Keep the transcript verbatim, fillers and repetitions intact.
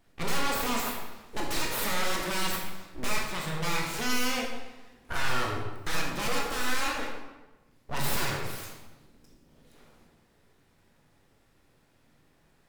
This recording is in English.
Analysis, the text side was baptism not here, um, identified with service.